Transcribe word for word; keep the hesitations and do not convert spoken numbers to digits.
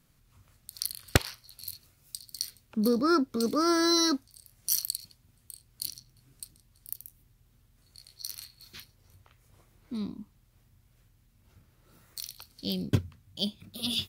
ブブブブー。うん。え、え、え。